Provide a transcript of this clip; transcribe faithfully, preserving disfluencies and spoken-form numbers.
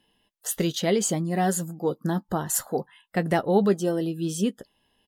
Встречались они раз в год на Пасху, когда оба делали визит